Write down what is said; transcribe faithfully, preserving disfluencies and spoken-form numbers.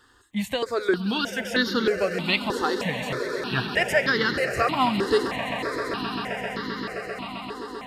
I stedet for at løbe mod succes, så løber vi væk fra fejltagelser. Ja. Det tænker jeg, det er en fremragende idé.